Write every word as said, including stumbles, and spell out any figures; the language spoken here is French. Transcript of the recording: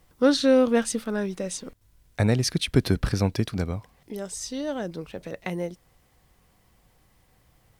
Bonjour, merci pour l'invitation. Annelle, est-ce que tu peux te présenter tout d'abord ? Bien sûr, donc je m'appelle Annelle